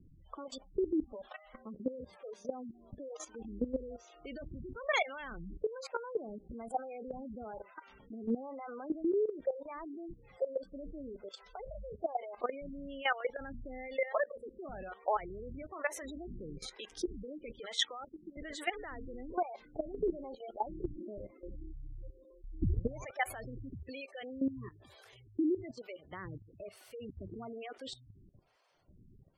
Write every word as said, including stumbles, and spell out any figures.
Cose tipo arroz, feijão, peixe, verduras. E do filho também, não é? Tem uns comandantes, mas a maioria adora. Banana, manga, milho, grelhado e leite preferidas. Oi, professora. Oi, Aninha. Oi, dona Célia. Oi, professora. Olha, eu vi a conversa de vocês. E que bom que aqui na escola tem comida de verdade, né? Ué, como comida de verdade, professora? Deixa que essa gente explica, Aninha. Comida de verdade é feita com alimentos